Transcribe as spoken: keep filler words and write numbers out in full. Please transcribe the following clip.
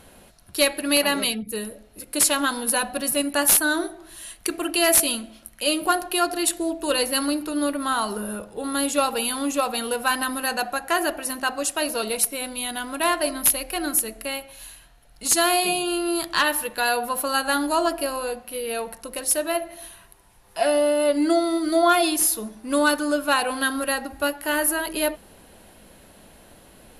que é primeiramente, que chamamos a apresentação, que porque assim, enquanto que em outras culturas é muito normal uma jovem ou um jovem levar a namorada para casa, apresentar para os pais, olha, esta é a minha namorada e não sei o que, não sei o que. Já em África, eu vou falar da Angola, que é o que, é o que tu queres saber, uh, não, não há isso. Não há de levar um namorado para casa e a